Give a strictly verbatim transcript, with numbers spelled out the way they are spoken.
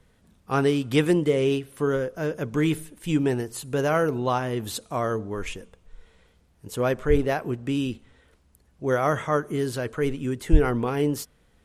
on a given day for a, a brief few minutes, but our lives are worship. And so I pray that would be where our heart is. I pray that you would tune our minds